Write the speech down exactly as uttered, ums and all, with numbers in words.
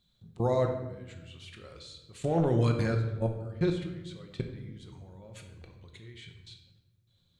broad measures of stress. The former one has a longer history, so I tend to use it more often in publications.